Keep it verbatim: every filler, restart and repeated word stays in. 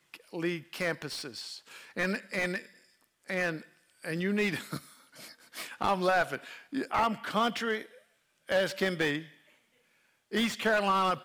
lead campuses. And and and and you need I'm laughing. I'm country as can be. East Carolina